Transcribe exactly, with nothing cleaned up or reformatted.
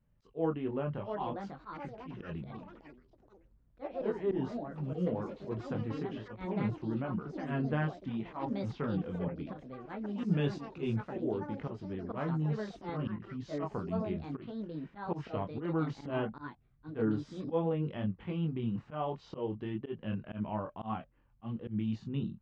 or the Atlanta Hawks defeat Eddie B. There is more for the seventy-sixers opponents to remember, and that's the health concern of Embiid. He missed Game four because of a right knee sprain he suffered in Game three. Coach Doc Rivers said there's swelling and pain being felt, so they did an M R I on Embiid's knee.